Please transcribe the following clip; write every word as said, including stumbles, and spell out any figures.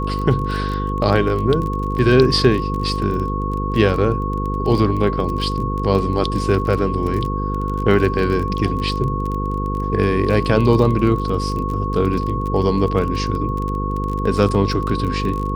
ailemle. Bir de şey işte bir ara o durumda kalmıştım. Bazı maddi sebeplerden dolayı. Öyle bir eve girmiştim. Ee, yani kendi odam bile yoktu aslında. Hatta öyle diyeyim. Odamda paylaşıyordum. E zaten o çok kötü bir şey.